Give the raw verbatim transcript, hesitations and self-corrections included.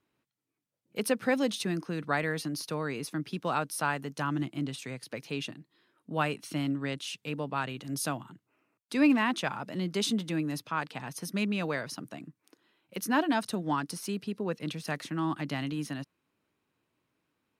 It's a privilege to include writers and stories from people outside the dominant industry expectation: white, thin, rich, able-bodied, and so on. Doing that job, in addition to doing this podcast, has made me aware of something. It's not enough to want to see people with intersectional identities in a